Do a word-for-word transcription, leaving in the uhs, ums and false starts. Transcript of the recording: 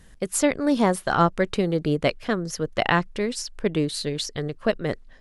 It certainly has the opportunity that comes with the actors, producers, and equipment.